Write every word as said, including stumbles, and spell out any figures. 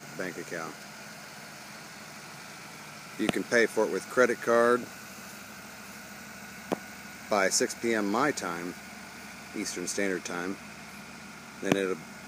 bank account. You can pay for it with credit card by six P M my time, Eastern Standard Time. Then it'll